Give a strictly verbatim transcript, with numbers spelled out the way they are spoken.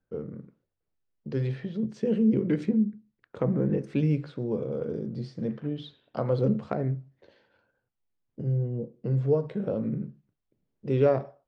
euh, de diffusion de séries ou de films, comme Netflix ou euh, Disney+, Amazon Prime, on, on voit que euh, déjà,